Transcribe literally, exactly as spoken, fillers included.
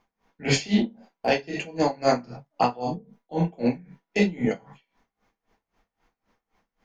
Le film a été tourné en Inde, à Rome, Hong Kong et New York.